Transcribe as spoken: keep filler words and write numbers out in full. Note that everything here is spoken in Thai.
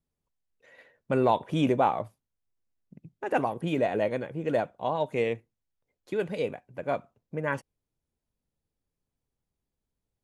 มันหลอกพี่หรือเปล่าน่าจะหลอกพี่แหละอะไรกันนะพี่ก็เลยแบบอ๋อโอเคคิดว่าเป็นพระเอกแหละแต่ก็ไม่น่า